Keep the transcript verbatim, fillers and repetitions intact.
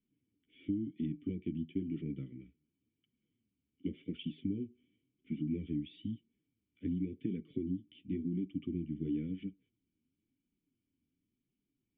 Feu et planque habituelle de gendarmes. Leur franchissement, plus ou moins réussi, alimentait la chronique déroulée tout au long du voyage,